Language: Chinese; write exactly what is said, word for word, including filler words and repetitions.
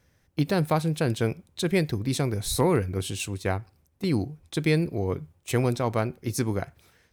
一旦发生战争，这片土地上的所有人都是输家。第五，这边我全文照搬，一字不改。